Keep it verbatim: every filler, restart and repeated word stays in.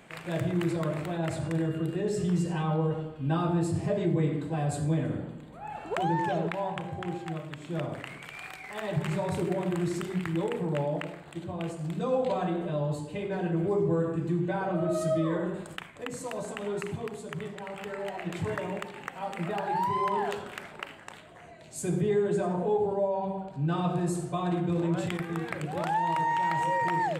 that he was our class winner for this. He's our novice heavyweight class winner for the Delmarva portion of the show. And he's also going to receive the overall because nobody else came out of the woodwork to do battle with Severe. They saw some of those posts of him out there on the trail, out in Valley Forge. Severe is our overall novice bodybuilding champion for the Delmarva Classic portion